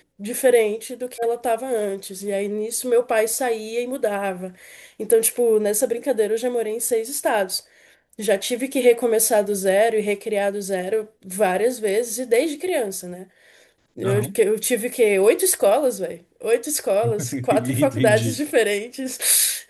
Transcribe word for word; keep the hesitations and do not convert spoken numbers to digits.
diferente do que ela tava antes. E aí nisso meu pai saía e mudava. Então, tipo, nessa brincadeira eu já morei em seis estados. Já tive que recomeçar do zero e recriar do zero várias vezes e desde criança, né? Eu, Aham. que- eu tive que oito escolas, velho. Oito escolas, quatro faculdades Entendi. diferentes.